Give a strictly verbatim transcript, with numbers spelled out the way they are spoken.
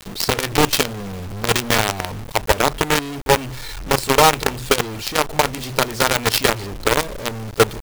să reducem mărimea aparatului, vom măsura într-un fel și acum digitalizarea ne și ajută, pentru